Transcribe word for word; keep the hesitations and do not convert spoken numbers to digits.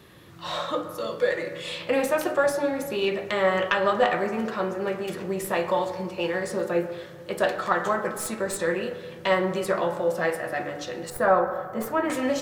So pretty. Anyways, that's the first one we received, and I love that everything comes in like these recycled containers. So it's like it's like cardboard, but it's super sturdy, and these are all full size, as I mentioned. So this one is in the